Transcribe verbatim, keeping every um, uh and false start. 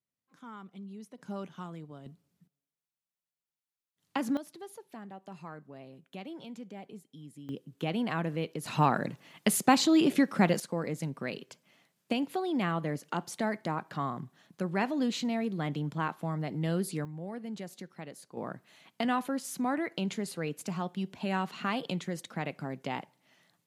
com and use the code Hollywood. As most of us have found out the hard way, getting into debt is easy, getting out of it is hard, especially if your credit score isn't great. Thankfully now there's Upstart dot com, the revolutionary lending platform that knows you're more than just your credit score and offers smarter interest rates to help you pay off high-interest credit card debt.